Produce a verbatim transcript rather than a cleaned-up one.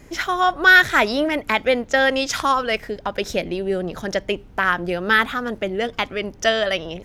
ชอบมากค่ะยิ่งเป็นแอดเวนเจอร์นี่ชอบเลยคือเอาไปเขียนรีวิวนี่คนจะติดตามเยอะมากถ้ามันเป็นเรื่องแอดเวนเจอร์อะไรอย่างงี้